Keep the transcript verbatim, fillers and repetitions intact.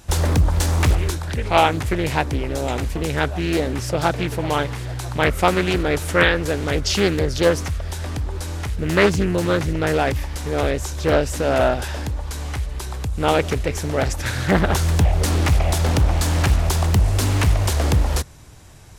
I'm feeling happy, you know, I'm feeling happy and so happy for my, my family, my friends and my team. It's just an amazing moment in my life. You know, it's just, uh, now I can take some rest.